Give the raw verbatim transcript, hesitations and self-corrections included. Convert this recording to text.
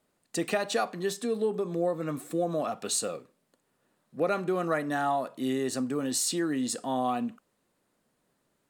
to catch up and just do a little bit more of an informal episode. What I'm doing right now is I'm doing a series on